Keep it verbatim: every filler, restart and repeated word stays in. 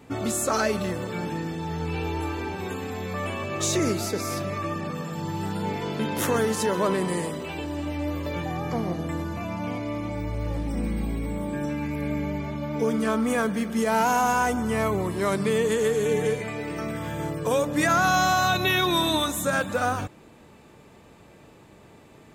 beside you. Jesus, we praise your holy name. Oh, Onyamia bibianya uyone, obiani usada.